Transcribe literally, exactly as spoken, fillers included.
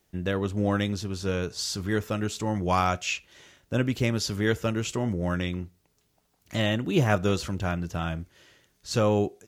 And there was warnings. It was a severe thunderstorm watch. Then it became a severe thunderstorm warning. And we have those from time to time. So